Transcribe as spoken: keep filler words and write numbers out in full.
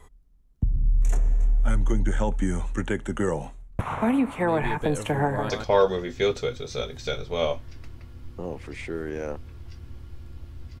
I'm going to help you protect the girl. Why do you care Maybe what happens to her? It's a horror movie feel to it to a certain extent as well. Oh, for sure, yeah.